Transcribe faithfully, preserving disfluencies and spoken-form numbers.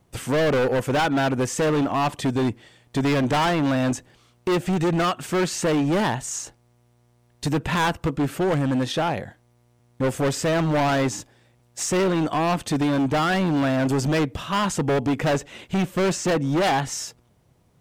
Frodo, or for that matter, the sailing off to the to the Undying Lands, if he did not first say yes to the path put before him in the Shire. You know, for Samwise, sailing off to the Undying Lands was made possible because he first said yes